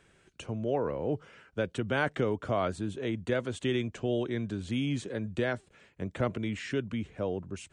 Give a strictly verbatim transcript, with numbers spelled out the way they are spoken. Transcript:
tomorrow that tobacco causes a devastating toll in disease and death, and companies should be held responsible.